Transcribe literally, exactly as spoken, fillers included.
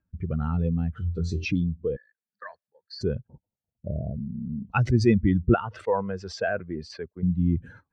più banale, Microsoft trecentosessantacinque, Dropbox. Um, altri esempi, il platform as a service, quindi